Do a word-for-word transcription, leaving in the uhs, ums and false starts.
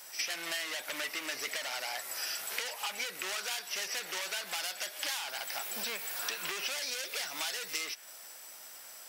में या कमेटी में जिक्र आ रहा है, तो अब ये दो हज़ार छह से दो हज़ार बारह तक क्या आ रहा था जी। दूसरा ये कि हमारे देश